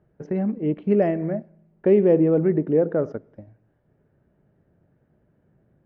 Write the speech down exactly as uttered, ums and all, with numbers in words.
जैसे हम एक ही लाइन में कई वेरिएबल भी डिक्लेयर कर सकते हैं।